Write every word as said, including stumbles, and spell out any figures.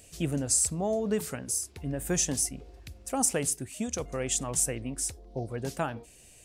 Even a small difference in efficiency translates to huge operational savings over the time.